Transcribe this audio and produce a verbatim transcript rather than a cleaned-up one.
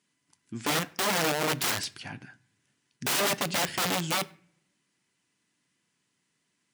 و این آدم رو جذب کردن. در نتیجه خیلی زود